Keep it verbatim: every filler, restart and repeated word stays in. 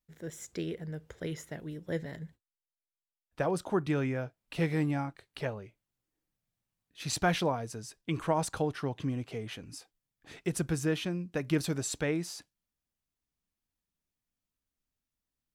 the state and the place that we live in. That was Cordelia Keganyak Kelly. She specializes in cross-cultural communications. It's a position that gives her the space